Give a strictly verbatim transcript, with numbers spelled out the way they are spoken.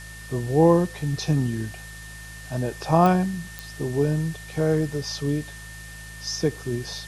The war continued, and at times the wind carried the sweet, sickly